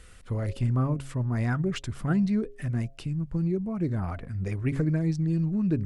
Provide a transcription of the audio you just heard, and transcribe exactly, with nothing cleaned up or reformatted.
So I came out from my ambush to find you, and I came upon your bodyguard, and they recognized me and wounded me.